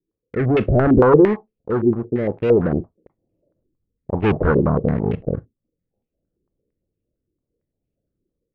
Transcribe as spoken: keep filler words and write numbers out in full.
Is he a Tom Brady, or is he just an all quarterback? A good quarterback, obviously.